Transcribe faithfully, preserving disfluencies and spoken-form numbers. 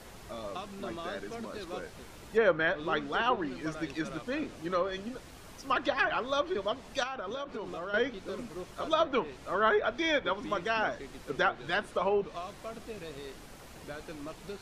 uh, like that as much. But yeah, man, like Lowry is the is the thing, you know, and you know, it's my guy. I love him. I'm God. I loved him. All right, I loved him. All right, I did. That was my guy. That that's the whole.